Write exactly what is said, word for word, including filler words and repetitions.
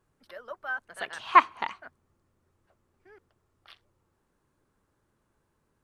It's like, ha ha.